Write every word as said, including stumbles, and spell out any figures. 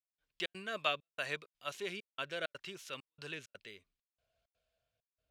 त्यांना बाबासाहेब असेही आदरार्थी संबोधले जाते.